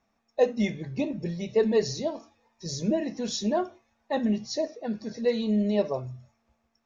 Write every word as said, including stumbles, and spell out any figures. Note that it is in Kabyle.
ad d-ibeggen belli tamaziɣt tezmer i tussna am nettat am tutlayin-nniḍen.